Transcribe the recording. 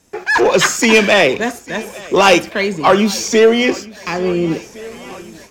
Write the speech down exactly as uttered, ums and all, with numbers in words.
for a C M A. That's that's like that's crazy. Are you serious? I mean.